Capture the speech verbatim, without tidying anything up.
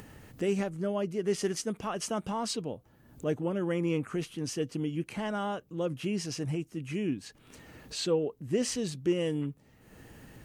They have no idea. They said, it's not, it's not possible. Like one Iranian Christian said to me, you cannot love Jesus and hate the Jews. So this has been